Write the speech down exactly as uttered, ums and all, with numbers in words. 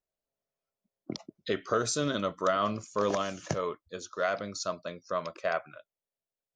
A person in a brown furlined coat is grabbing something from a cabinet.